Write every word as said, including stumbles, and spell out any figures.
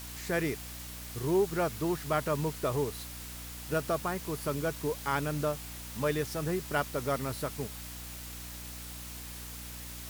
शरीर रोग र दोषबाट मुक्त होस् र तपाईँको सङ्गतको आनन्द मैले सधैँ प्राप्त गर्न सकूँ।